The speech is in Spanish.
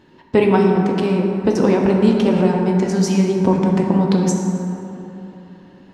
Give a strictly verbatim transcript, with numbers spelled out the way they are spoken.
Pero imagínate que pues hoy aprendí que realmente eso sí es importante como todo esto.